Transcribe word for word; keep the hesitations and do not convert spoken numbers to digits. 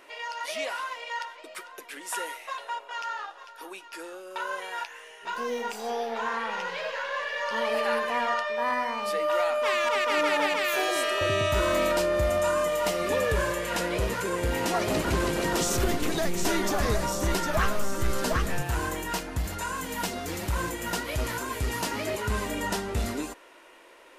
Yeah, Greasy, we good. D J Rock, and the dope boy. J Rock. Street Connect C Js.